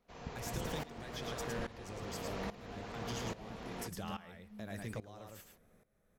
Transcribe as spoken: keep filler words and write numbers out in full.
I still think the mention experiment is overstated. I just want it to die. And I think a lot of